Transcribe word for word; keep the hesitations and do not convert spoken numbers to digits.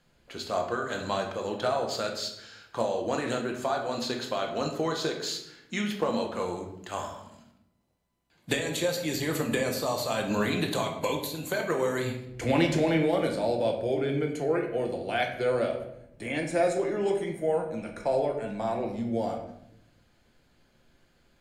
To stop her and My Pillow towel sets, call one eight hundred, five one six, five one four six. Use promo code TOM. Dan Chesky is here from Dan Southside Marine to talk boats in February. twenty twenty-one is all about boat inventory or the lack thereof. Dan's has what you're looking for in the color and model you want.